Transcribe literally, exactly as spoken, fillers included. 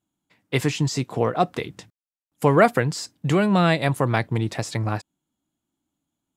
Efficiency Core Update. For reference, during my M four Mac Mini testing last